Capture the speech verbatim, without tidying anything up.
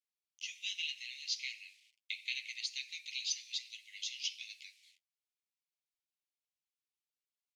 Juga de lateral esquerre, encara que destaca per les seves incorporacions sobre l'atac.